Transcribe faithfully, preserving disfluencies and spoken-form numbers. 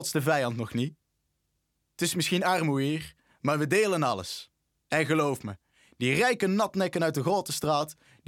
de vijand nog niet. Het is misschien armoe hier, maar we delen alles. En geloof me, die rijke natnekken uit de grote straat...